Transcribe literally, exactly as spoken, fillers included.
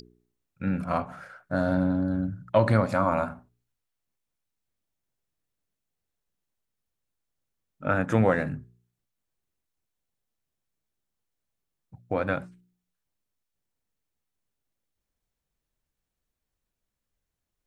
嗯，好，嗯，OK，我想好了。呃，中国人，活的，